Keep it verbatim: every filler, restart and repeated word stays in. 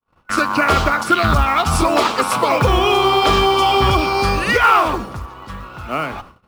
Take time back to the lab so I can smoke. Ooh, yo! All right.